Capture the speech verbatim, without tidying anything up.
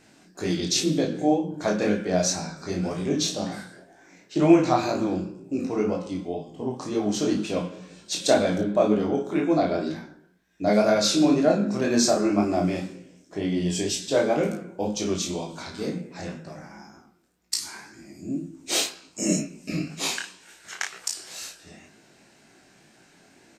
그에게 침 뱉고 갈대를 빼앗아 그의 머리를 치더라. 희롱을 다한 후 홍포를 벗기고 도로 그의 옷을 입혀 십자가에 못 박으려고 끌고 나가니라. 나가다가 시몬이란 구레네 사람을 만나매 그에게 예수의 십자가를 억지로 지워 가게 하였더라. 아멘.